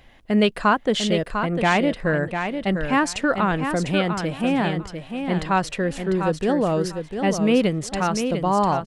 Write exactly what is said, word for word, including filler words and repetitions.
And they caught the ship and guided her, and passed her on from hand to hand, and tossed her through the billows as maidens toss the ball.